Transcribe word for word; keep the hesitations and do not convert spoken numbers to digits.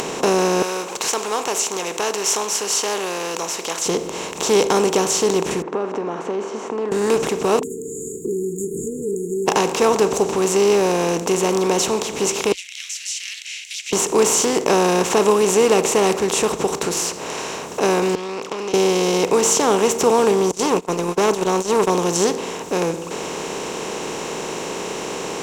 Euh, tout simplement parce qu'il n'y avait pas de centre social euh, dans ce quartier, qui est un des quartiers les plus pauvres de Marseille, si ce n'est le plus pauvre. À cœur de proposer euh, des animations qui puissent créer du lien social, qui puissent aussi euh, favoriser l'accès à la culture pour tous. Euh, on est aussi un restaurant le midi, donc on est ouvert du lundi au vendredi. Euh,